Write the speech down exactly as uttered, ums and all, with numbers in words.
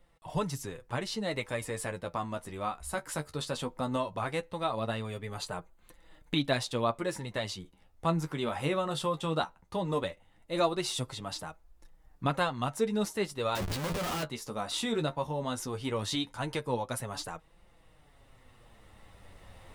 本日、パリ市内で開催されたパン祭りは、サクサクとした食感のバゲットが話題を呼びました。ピーター市長はプレスに対し、パン作りは平和の象徴だと述べ、笑顔で試食しました。また、祭りのステージでは地元のアーティストがシュールなパフォーマンスを披露し、観客を沸かせました。